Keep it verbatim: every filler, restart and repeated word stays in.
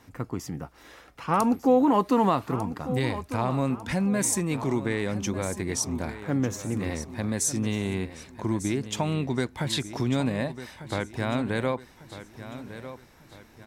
갖고 있습니다. 다음 곡은 어떤 음악 들어봅니까? 네, 다음은 팬 메스니 그룹의 연주가 되겠습니다. 팬 메스니 네, 팬 메스니 그룹이 천구백팔십구 년에 발표한 레러